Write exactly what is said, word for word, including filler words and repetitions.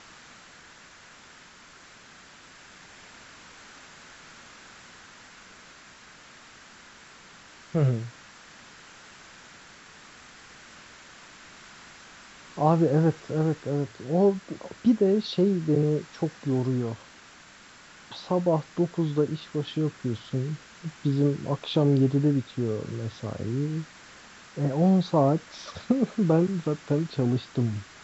Hı hı. Abi evet evet evet. O bir de şey beni çok yoruyor. Sabah dokuzda işbaşı yapıyorsun. Bizim akşam yedide bitiyor mesai. E on saat ben zaten çalıştım.